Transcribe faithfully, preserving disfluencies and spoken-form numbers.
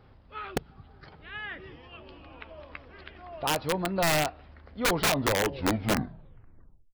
打球门的右上角球进。